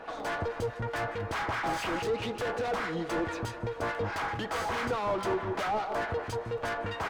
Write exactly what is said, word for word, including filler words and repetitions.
You can take it, better leave it, because we now look back.